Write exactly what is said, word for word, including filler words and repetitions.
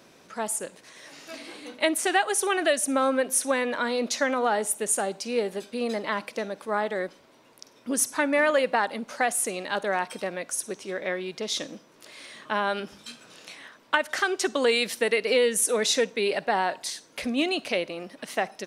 impressive. And so that was one of those moments when I internalized this idea that being an academic writer was primarily about impressing other academics with your erudition. Um, I've come to believe that it is or should be about communicating effectively